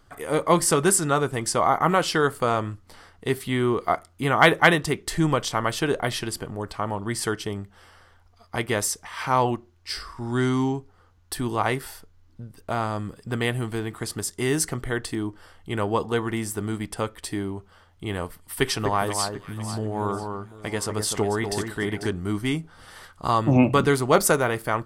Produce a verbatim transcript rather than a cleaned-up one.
Oh, so this is another thing. So I, I'm not sure if um if you uh, you know I I didn't take too much time. I should I should have spent more time on researching, I guess, how true to life um The Man Who Invented Christmas is compared to, you know, what liberties the movie took to, you know, fictionalize, fictionalize more, more I guess of I guess a story, story to create a good movie. Um, mm-hmm. But there's a website that I found